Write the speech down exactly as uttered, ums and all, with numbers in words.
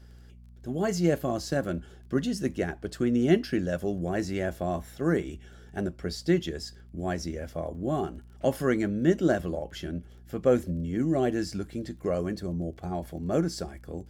The Y Z F R seven bridges the gap between the entry-level Y Z F R three and the prestigious Y Z F R one, offering a mid-level option for both new riders looking to grow into a more powerful motorcycle